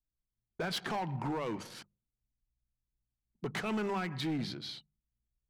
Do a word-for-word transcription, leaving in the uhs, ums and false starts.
That's called growth. Becoming like Jesus.